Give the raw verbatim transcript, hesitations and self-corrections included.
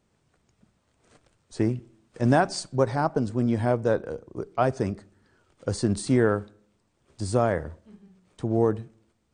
See? And that's what happens when you have that, uh, I think, a sincere desire mm-hmm. toward